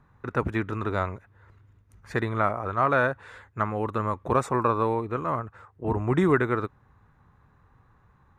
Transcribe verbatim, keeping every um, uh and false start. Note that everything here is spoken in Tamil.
தப்பிச்சுக்கிட்டு இருந்திருக்காங்க. சரிங்களா? அதனால் நம்ம ஒருத்தர் குறை சொல்கிறதோ இதெல்லாம் ஒரு முடிவு எடுக்கிறதுக்கு